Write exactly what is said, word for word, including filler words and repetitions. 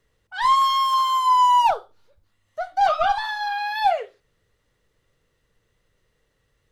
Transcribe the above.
จะตื่นเมื่อไหร่